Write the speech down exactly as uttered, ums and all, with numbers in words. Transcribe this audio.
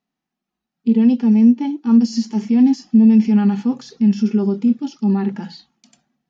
Irónicamente, ambas estaciones no mencionan a Fox en sus logotipos o marcas.